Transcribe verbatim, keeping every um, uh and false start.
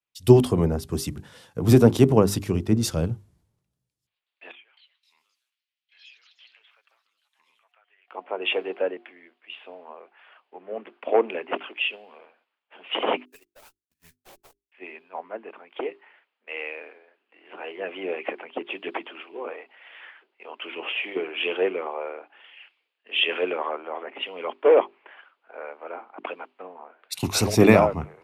d'autres menaces possibles. Vous êtes inquiet pour la sécurité d'Israël? Bien sûr. Bien sûr, qui ne le serait pas. Quand un des chefs d'État les plus puissants euh, au monde prône la destruction euh, physique de l'État, c'est normal d'être inquiet, mais euh, les Israéliens vivent avec cette inquiétude depuis toujours et, et ont toujours su euh, gérer, leur, euh, gérer leur, leurs actions et leurs peurs. Euh, voilà. Après maintenant... Euh, Ce qui s'accélère.